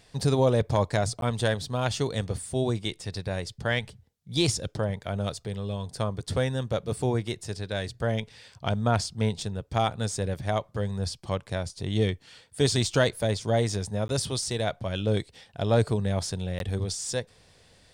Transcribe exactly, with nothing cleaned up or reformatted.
To the Wale Podcast, I'm James Marshall, and before we get to today's prank, yes, a prank, I know it's been a long time between them, but before we get to today's prank, I must mention the partners that have helped bring this podcast to you. Firstly, Straight Face Razors. Now, this was set up by Luke, a local Nelson lad who was sick